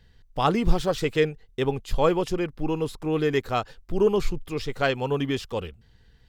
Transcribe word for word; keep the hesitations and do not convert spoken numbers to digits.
পালি ভাষা শেখেন এবং ছয় বছরের পুরনো স্ক্রোলে লেখা পুরনো সূত্র শেখায় মনোনিবেশ করেন